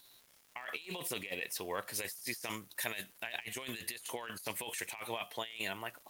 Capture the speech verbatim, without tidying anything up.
are able to get it to work, because I see some kind of I, I joined the Discord and some folks are talking about playing, and I'm like,